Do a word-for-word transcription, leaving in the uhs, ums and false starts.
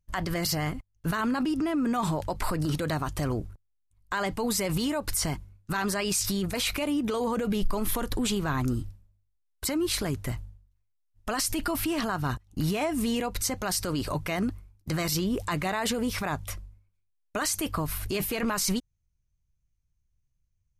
A dveře vám nabídne mnoho obchodních dodavatelů. Ale pouze výrobce vám zajistí veškerý dlouhodobý komfort užívání. Přemýšlejte. Plastikov Jihlava je výrobce plastových oken, dveří a garážových vrat. Plastikov je firma s